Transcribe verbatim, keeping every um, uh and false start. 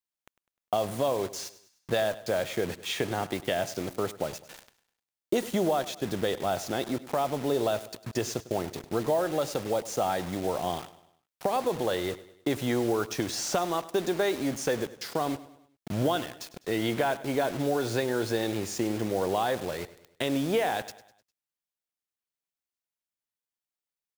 of votes that uh, should, should not be cast in the first place. If you watched the debate last night, you probably left disappointed, regardless of what side you were on. Probably, if you were to sum up the debate, you'd say that Trump won it. He got, he got more zingers in, he seemed more lively, and yet